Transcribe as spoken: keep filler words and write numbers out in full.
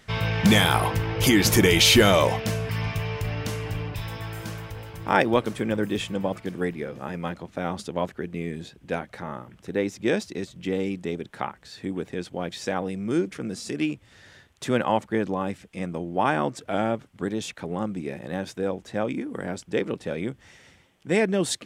Now, here's today's show. Hi, welcome to another edition of Off the Grid Radio. I'm Michael Faust of off the grid news dot com. Today's guest is J. David Cox, who with his wife Sally moved from the city to an off-grid life in the wilds of British Columbia. And as they'll tell you, or as David will tell you, they had no